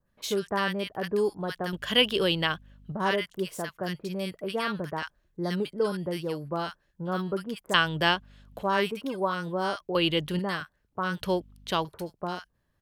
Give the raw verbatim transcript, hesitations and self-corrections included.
sultanate ꯑꯗꯨ ꯃꯇꯝ ꯈꯔꯒꯤ ꯑꯣꯏꯅ ꯚꯥꯔꯠꯀꯤ ꯁꯕꯀꯟꯇꯤꯅꯦꯟꯠ ꯑꯌꯥꯝꯕꯗ ꯂꯝꯃꯤꯠꯂꯣꯟꯗ ꯌꯧꯕ ꯉꯝꯕꯒꯤ ꯆꯥꯡꯗ ꯈ꯭ꯋꯥꯏꯗꯒꯤ ꯋꯥꯡꯕ ꯑꯣꯏꯔꯗꯨꯅ ꯄꯥꯛꯊꯣꯛ ꯆꯥꯎꯊꯣꯛꯄ